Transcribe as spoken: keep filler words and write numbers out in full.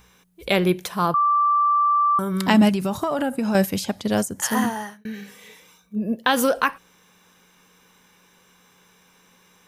erlebt habe. Ähm, Einmal die Woche oder wie häufig habt ihr da Sitzungen? Ähm, also ak-